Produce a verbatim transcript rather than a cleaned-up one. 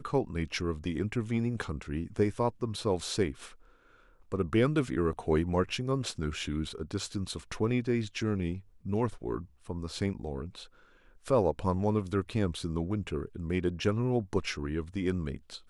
difficult nature of the intervening country, they thought themselves safe. But a band of Iroquois marching on snowshoes a distance of twenty days' journey northward from the Saint Lawrence fell upon one of their camps in the winter and made a general butchery of the inmates.